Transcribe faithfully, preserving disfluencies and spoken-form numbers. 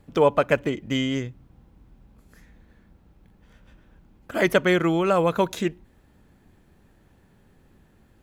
ตัวปกติดีใครจะไปรู้ล่ะว่าเขาคิด